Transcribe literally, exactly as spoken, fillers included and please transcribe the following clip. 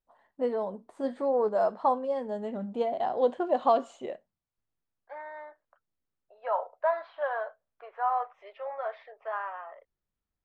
那种自助的泡面的那种店呀？我特别好奇。嗯，有，但是比较集中的是在